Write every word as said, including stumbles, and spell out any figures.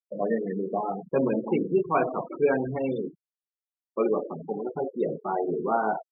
เราอย่างไรบ้างจะเหมือนสิ่งที่คอยขับเคลื่อนให้บริบทสังคมไม่ค่อยเปลี่ยนไปหรือว่า